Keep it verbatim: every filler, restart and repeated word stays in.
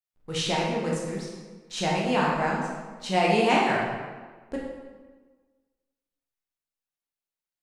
with shaggy whiskers, shaggy eyebrows, shaggy hair. But